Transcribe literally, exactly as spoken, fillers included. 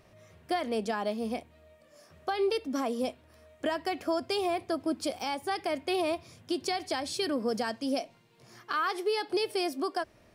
करने जा रहे हैं। पंडित भाई हैं, प्रकट होते हैं तो कुछ ऐसा करते हैं कि चर्चा शुरू हो जाती है। आज भी अपने फेसबुक